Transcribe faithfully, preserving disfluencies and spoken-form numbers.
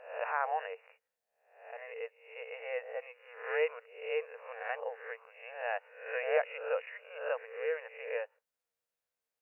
uh, harmonic. And it, it, it, and it's red in the front and over it. Uh, so he actually sort of tricked himself into hearing a figure.